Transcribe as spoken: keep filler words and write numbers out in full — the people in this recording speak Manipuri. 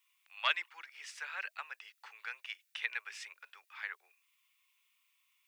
ꯃꯅꯤꯄꯨꯔꯒꯤ ꯁꯍꯔ ꯑꯃꯗꯤ ꯈꯨꯡꯒꯪꯒꯤ ꯈꯦꯠꯅꯕꯁꯤꯡ ꯑꯗꯨ ꯍꯥꯏꯔꯛꯎ꯫